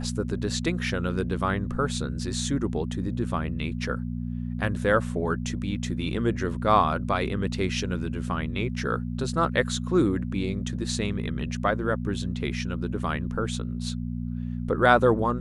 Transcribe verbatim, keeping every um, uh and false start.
that the distinction of the divine persons is suitable to the divine nature, and therefore to be to the image of God by imitation of the divine nature does not exclude being to the same image by the representation of the divine persons, but rather one